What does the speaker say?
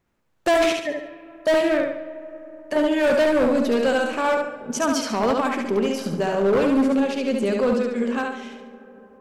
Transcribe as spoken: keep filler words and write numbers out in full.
但是但是但是但是我会觉得它像桥的话是独立存在的。我为什么说它是一个结构，就是它